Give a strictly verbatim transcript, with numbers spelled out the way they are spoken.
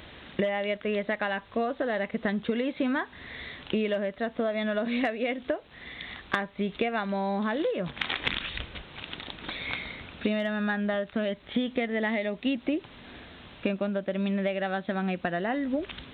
Le he abierto y he sacado las cosas, la verdad es que están chulísimas. Y los extras todavía no los he abierto. Así que vamos al lío. Primero me manda estos stickers de la Hello Kitty, que en cuanto termine de grabar se van a ir para el álbum.